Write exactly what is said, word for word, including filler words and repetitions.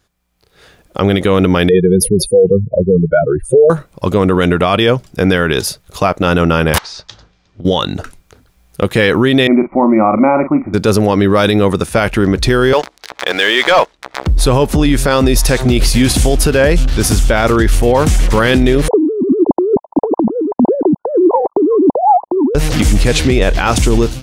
I'm going to go into my native instruments folder. I'll go into battery four. I'll go into rendered audio, and there it is, Clap nine oh nine X one. Okay, it renamed it for me automatically because it doesn't want me writing over the factory material. And there you go. So hopefully you found these techniques useful today. This is battery four, brand new. You can catch me at Astrolith.